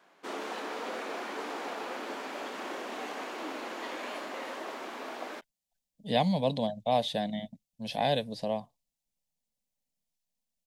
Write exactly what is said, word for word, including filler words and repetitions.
يا عم برضو ما ينفعش يعني. مش عارف بصراحة.